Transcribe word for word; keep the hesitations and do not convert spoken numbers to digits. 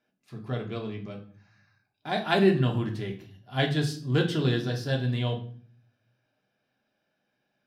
for credibility. But I, I didn't know who to take. I just literally, as I said in the old